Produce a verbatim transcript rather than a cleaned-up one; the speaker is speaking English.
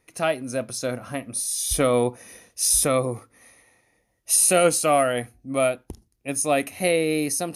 Titans episode. I am so, so, so sorry. But it's like, hey, sometimes